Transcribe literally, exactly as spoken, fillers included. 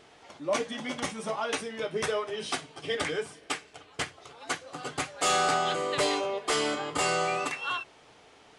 Leute, die mindestens so alt sind wie der Peter und ich, kennen das.